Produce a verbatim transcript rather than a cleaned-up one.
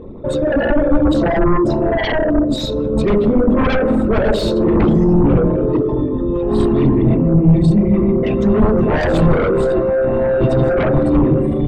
Tense and tense, taking breath, resting sleeping easy, doing crosswords, it's effective.